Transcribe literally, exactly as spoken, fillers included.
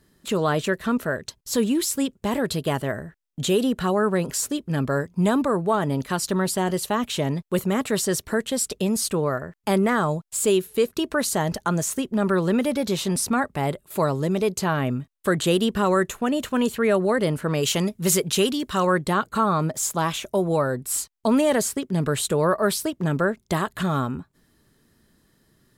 Visualize your comfort so you sleep better together. J D Power ranks Sleep Number number one in customer satisfaction with mattresses purchased in-store. And now, save fifty percent on the Sleep Number Limited Edition Smart Bed for a limited time. For J D Power twenty twenty-three award information, visit j d power dot com slash awards. Only at a Sleep Number store or sleep number dot com.